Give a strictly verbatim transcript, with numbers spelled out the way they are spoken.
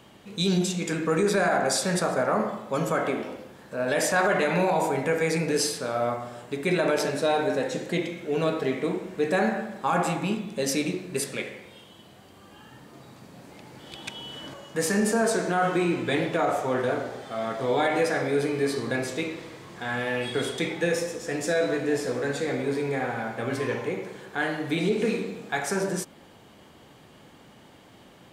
Inch, it will produce a resistance of around one forty. Uh, let's have a demo of interfacing this uh, liquid level sensor with a chip kit Uno thirty-two with an R G B L C D display. The sensor should not be bent or folded. Uh, to avoid this, I am using this wooden stick, and to stick this sensor with this wooden stick I am using a double-sided tape, and we need to access this